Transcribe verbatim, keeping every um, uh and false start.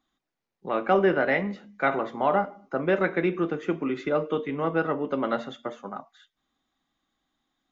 L'alcalde d'Arenys, Carles Móra, també requerí protecció policial tot i no haver rebut amenaces personals.